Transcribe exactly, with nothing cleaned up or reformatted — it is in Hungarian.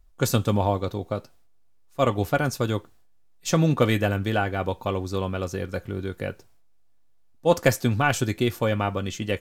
Köszöntöm a hallgatókat! Faragó Ferenc vagyok, és a munkavédelem világába kalauzolom el az érdeklődőket. Podcastünk második évfolyamában is igyekszünk